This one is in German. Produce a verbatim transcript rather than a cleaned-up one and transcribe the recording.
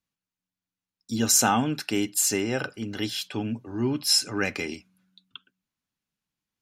Ihr Sound geht sehr in Richtung Roots Reggae.